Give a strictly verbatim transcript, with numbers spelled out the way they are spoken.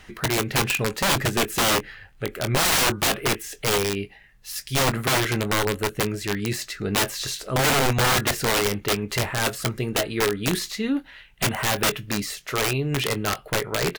pretty intentional too, because it's a like a mirror, but it's a skewed version of all of the things you're used to, and that's just a little more disorienting to have something that you're used to and have it be strange and not quite right.